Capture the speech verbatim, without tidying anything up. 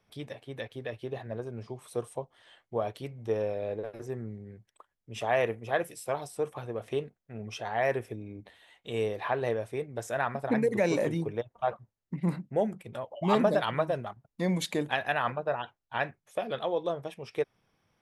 اكيد اكيد اكيد اكيد احنا لازم نشوف صرفة. واكيد آه، لازم. مش عارف مش عارف الصراحة الصرفة هتبقى فين، ومش عارف ال... إيه الحل هيبقى فين. بس انا عامة ممكن عندي نرجع دكتور في للقديم. الكلية بتاعتي. ممكن اه عامة نرجع عامة. كمان. ايه المشكلة؟ انا أنا عامة عن عن- فعلا اه والله ما فيهاش مشكلة.